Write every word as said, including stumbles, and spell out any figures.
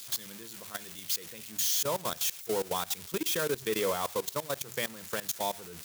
And this is Behind the Deep State. Thank you so much for watching. Please share this video out, folks. Don't let your family and friends fall for the